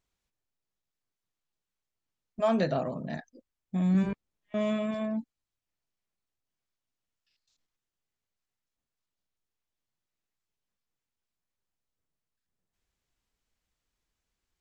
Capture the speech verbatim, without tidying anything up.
なんでだろうね。うーん。うーん。